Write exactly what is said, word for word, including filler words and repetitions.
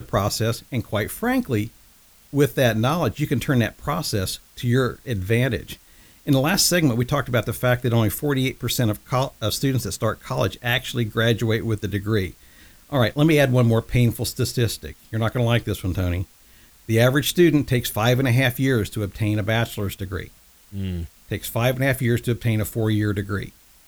process. And quite frankly, with that knowledge, you can turn that process to your advantage. In the last segment, we talked about the fact that only forty-eight percent of, col- of students that start college actually graduate with a degree. All right, let me add one more painful statistic. You're not going to like this one, Tony. The average student takes five and a half years to obtain a bachelor's degree. Mm. Takes five and a half years to obtain a four-year degree.